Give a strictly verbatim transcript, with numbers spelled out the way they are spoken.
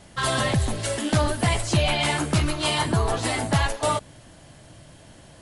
Ну зачем ты мне нужен?